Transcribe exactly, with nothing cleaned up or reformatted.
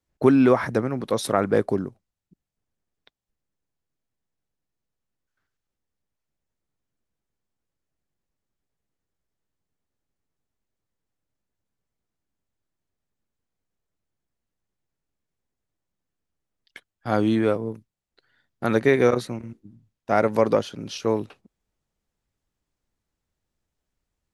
كل واحدة منهم بتأثر على الباقي كله. حبيبي يا بابا. انا كده كده اصلا، انت عارف برضه عشان الشغل.